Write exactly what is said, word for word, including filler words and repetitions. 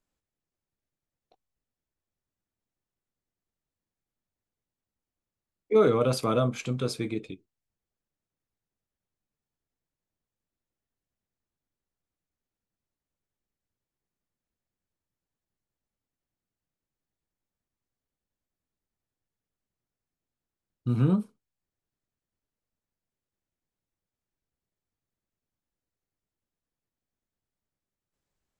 Jo, jo, das war dann bestimmt das W G T. Mhm.